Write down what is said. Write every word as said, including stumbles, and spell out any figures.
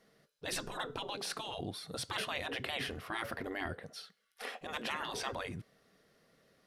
They supported public schools, especially education for African Americans. In the General Assembly,